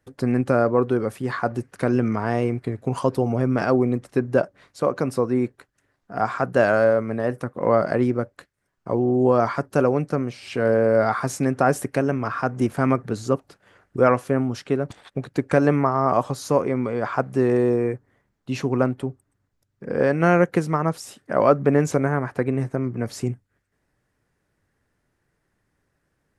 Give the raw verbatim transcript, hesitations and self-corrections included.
ان انت برضو يبقى في حد تتكلم معاه، يمكن يكون خطوة مهمة قوي ان انت تبدأ، سواء كان صديق، آه، حد آه، من عيلتك او قريبك، او حتى لو انت مش آه، حاسس ان انت عايز تتكلم مع حد يفهمك بالظبط ويعرف فين المشكلة، ممكن تتكلم مع اخصائي، م- حد دي شغلانته. آه، ان انا اركز مع نفسي، اوقات بننسى ان احنا محتاجين نهتم بنفسينا.